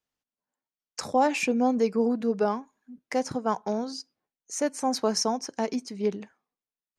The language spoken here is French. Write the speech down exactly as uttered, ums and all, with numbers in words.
trois chemin des Groux d'Aubin, quatre-vingt-onze, sept cent soixante à Itteville